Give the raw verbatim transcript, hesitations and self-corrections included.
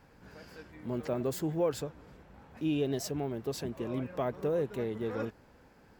montando sus bolsos, y en ese momento sentí el impacto de que llegó el